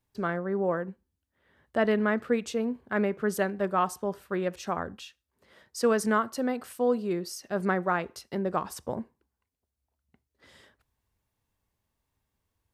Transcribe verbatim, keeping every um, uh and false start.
my reward, that in my preaching I may present the gospel free of charge, so as not to make full use of my right in the gospel.